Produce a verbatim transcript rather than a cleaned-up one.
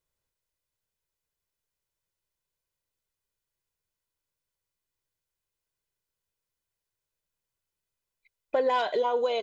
Pues la, la web